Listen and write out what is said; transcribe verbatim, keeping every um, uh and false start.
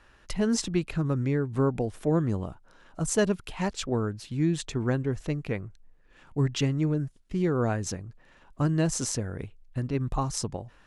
tends to become a mere verbal formula, a set of catchwords used to render thinking, or genuine theorizing, unnecessary and impossible.